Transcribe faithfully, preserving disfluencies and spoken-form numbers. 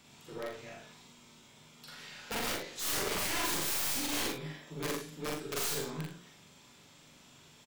the right hand. Okay, so in terms of seeing with, with the bassoon,